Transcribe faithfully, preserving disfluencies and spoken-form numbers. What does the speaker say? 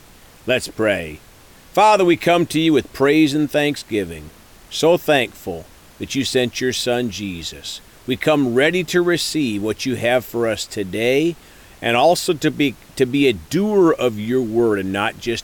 Let's pray. Father, we come to you with praise and thanksgiving, so thankful that you sent your Son Jesus. We come ready to receive what you have for us today, and also to be to be a doer of your word and not just